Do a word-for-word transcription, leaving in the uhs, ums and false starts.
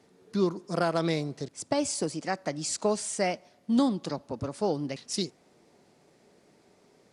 più raramente. Spesso si tratta di scosse non troppo profonde. Sì.